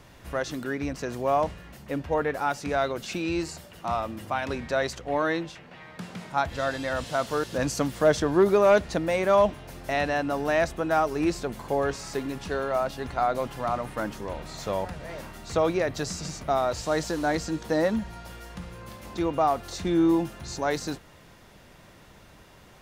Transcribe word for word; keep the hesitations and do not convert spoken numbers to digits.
Fresh ingredients as well. Imported Asiago cheese, um, finely diced orange, hot giardiniera pepper, then some fresh arugula, tomato, and then the last but not least, of course, signature uh, Chicago Toronto French rolls. So, right. so yeah, just uh, slice it nice and thin. Do about two slices.